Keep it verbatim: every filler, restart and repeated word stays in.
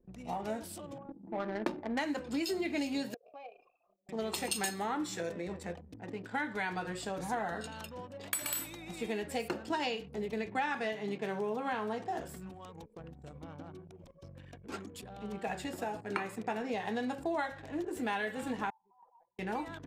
all this corner. And then the reason you're going to use the plate, a little trick my mom showed me, which I, I think her grandmother showed her, is you're going to take the plate and you're going to grab it and you're going to roll around like this. And you got yourself a nice empanadilla. And then the fork, and it doesn't matter, it doesn't have, you know?